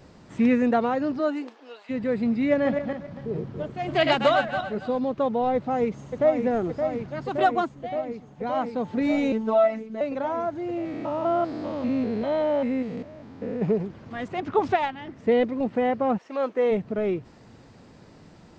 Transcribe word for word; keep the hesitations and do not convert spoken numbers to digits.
Precisa, ainda mais nos dias de hoje em dia, né? Você é entregador? Eu sou motoboy faz seis anos. Já sofreu algum acidente? Já sofri, bem grave. Mas sempre com fé, né? Sempre com fé para se manter por aí.